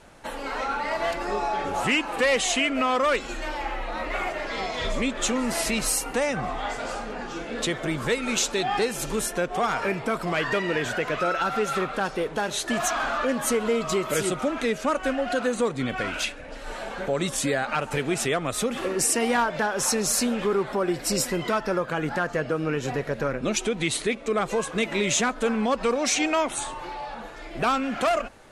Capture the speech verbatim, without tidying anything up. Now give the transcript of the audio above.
Vite și noroi. Niciun sistem. Ce priveliște dezgustătoare. Întocmai, domnule judecător, aveți dreptate, dar știți, înțelegeți... Presupun că e foarte multă dezordine pe aici. Poliția ar trebui să ia măsuri? Să ia, dar sunt singurul polițist în toată localitatea, domnule judecător. Nu știu, districtul a fost neglijat în mod rușinos. Dar întorc